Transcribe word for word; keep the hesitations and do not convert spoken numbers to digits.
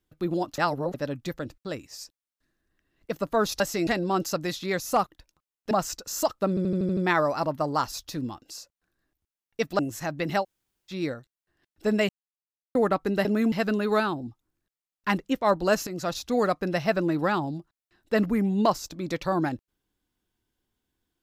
We want to arrive at a different place. If the first ten months of this year sucked, they must suck the marrow out of the last two months. If things have been held this year, then they are stored up in the heavenly realm. And if our blessings are stored up in the heavenly realm, then we must be determined